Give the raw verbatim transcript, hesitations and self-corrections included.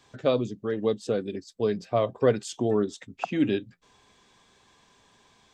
com is a great website that explains how credit score is computed.